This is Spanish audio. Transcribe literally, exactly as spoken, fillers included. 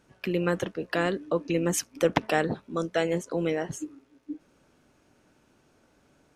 Clima tropical o clima subtropical, montañas húmedas.